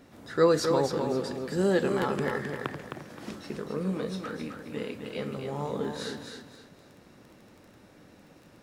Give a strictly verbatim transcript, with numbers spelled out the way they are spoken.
It's really small, but it moves a good amount here. See, the room is pretty big, and the wall is